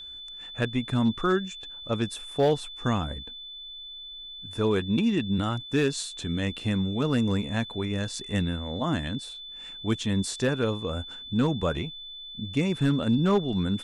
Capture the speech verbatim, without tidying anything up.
had become purged of its false pride, though it needed not this to make him willingly acquiesce in an alliance, which instead of a nobody, gave him a nobleman